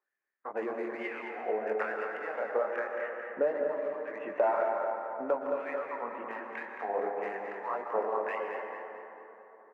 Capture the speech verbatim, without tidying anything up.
donde ellos vivían o de la Tierra. Entonces, venimos de visitar los nuevos continentes porque no hay por dónde ir.